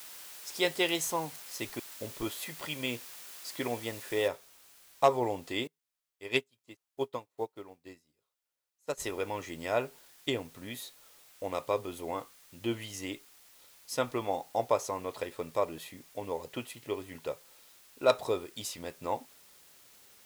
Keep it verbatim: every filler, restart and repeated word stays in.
Ce qui est intéressant, c'est qu'on peut supprimer ce que l'on vient de faire à volonté et rééditer autant de fois que l'on désire. Ça, c'est vraiment génial. Et en plus, on n'a pas besoin de viser. Simplement, en passant notre iPhone par-dessus, on aura tout de suite le résultat. La preuve, ici maintenant.